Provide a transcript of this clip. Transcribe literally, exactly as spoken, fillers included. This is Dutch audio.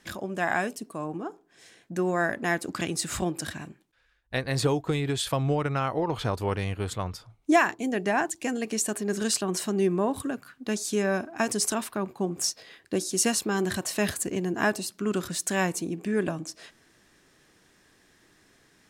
om daaruit te komen door naar het Oekraïnse front te gaan. En, en zo kun je dus van moordenaar oorlogsheld worden in Rusland? Ja, inderdaad. Kennelijk is dat in het Rusland van nu mogelijk. Dat je uit een strafkamp komt, dat je zes maanden gaat vechten in een uiterst bloedige strijd in je buurland.